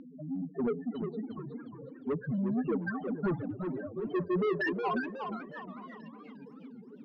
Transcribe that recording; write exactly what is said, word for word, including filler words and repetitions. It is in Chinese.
这个确实也可能是不想不想，我就不会再闹了。